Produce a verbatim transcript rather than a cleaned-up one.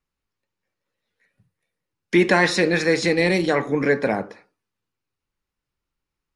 Pita escenes de gènere i algun retrat.